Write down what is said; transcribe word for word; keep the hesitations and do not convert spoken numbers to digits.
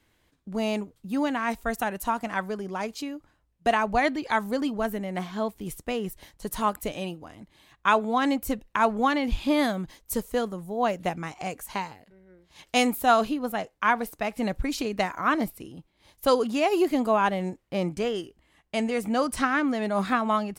when you and I first started talking, I really liked you, but I really, I really wasn't in a healthy space to talk to anyone. I wanted to, I wanted him to fill the void that my ex had. Mm-hmm. And so he was like, I respect and appreciate that honesty. So yeah, you can go out and, and date, and there's no time limit on how long it